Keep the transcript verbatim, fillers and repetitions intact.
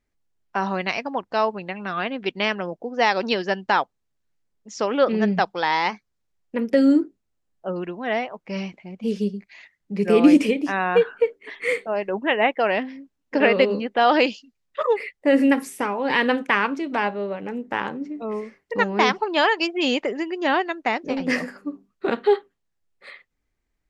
À, hồi nãy có một câu mình đang nói này, Việt Nam là một quốc gia có nhiều dân tộc. Số lượng dân Ừ, tộc là... năm tư. Ừ, đúng rồi đấy. Ok, thế thì Đi thế đi rồi. thế đi. À, rồi đúng rồi đấy, câu đấy. Câu đấy đừng Ờ, như tôi. thôi năm sáu à, năm tám chứ, bà vừa bảo năm tám chứ. Ừ, cái năm Ôi, tám không nhớ là cái gì, tự dưng cứ nhớ là năm tám chả năm hiểu. tám.